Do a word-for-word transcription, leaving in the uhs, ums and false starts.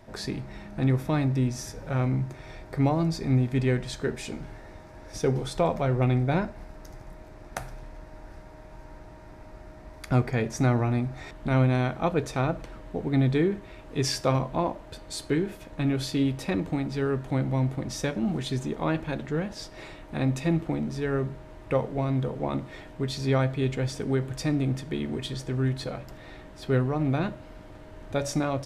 and you'll find these um, commands in the video description. So we'll start by running that. Okay, it's now running. Now in our other tab, what we're going to do is start up spoof, and you'll see ten dot zero dot one dot seven, which is the iPad address, and ten dot zero dot one dot one, which is the I P address that we're pretending to be, which is the router. So we'll run that. That's now